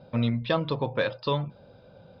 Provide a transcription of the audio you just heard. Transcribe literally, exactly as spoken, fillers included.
un impianto coperto